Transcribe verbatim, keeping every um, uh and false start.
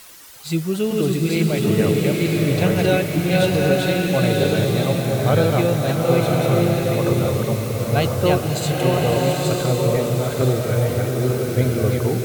जिगुजौ द'जिब्रै मायथाइयाव बिथांजोआ दुनिया सोद्रोमसिन गनायजानाय भारतीय नाट्य संस्थान मडर्न नाट्य इन्स्टिट्यूट ऑफ बेंगलुरु